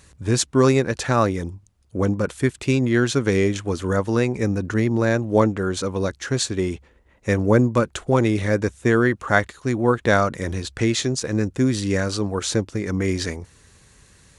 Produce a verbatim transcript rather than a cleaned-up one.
This brilliant Italian, when but fifteen years of age, was reveling in the dreamland wonders of electricity, and when but twenty had the theory practically worked out, and his patience and enthusiasm were simply amazing.